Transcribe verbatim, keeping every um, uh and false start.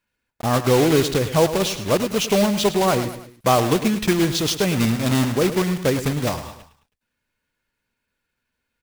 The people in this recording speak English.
Our goal is to help us weather the storms of life by looking to and sustaining an unwavering faith in God.